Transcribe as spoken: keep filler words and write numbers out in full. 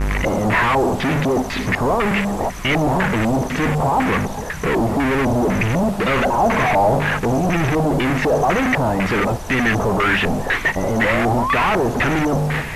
and how to get drunk and not into problems. The abuse of alcohol leading him into other kinds of sin and perversion. And his daughters coming up